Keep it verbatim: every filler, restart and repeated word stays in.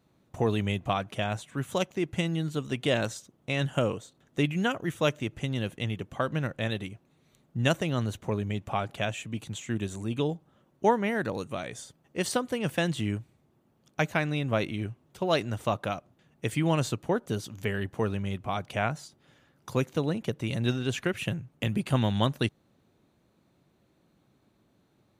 Poorly Made podcasts reflect the opinions of the guest and host. They do not reflect the opinion of any department or entity. Nothing on this Poorly Made podcast should be construed as legal or marital advice. If something offends you, I kindly invite you to lighten the fuck up. If you want to support this very poorly made podcast, click the link at the end of the description and become a monthly